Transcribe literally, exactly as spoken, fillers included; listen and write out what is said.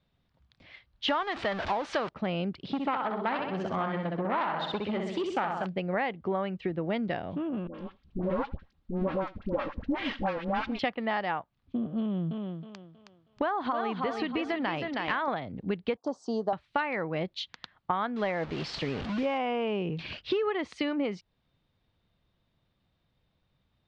Jonathan also claimed he thought a light was on in the garage because he saw something red glowing through the window. Hmm. Checking that out. Mm-mm. Well, Holly, well, Holly, this would be, this the, would night. be the night Alan would get to see the Fire Witch on Larrabee Street. Yay! He would assume his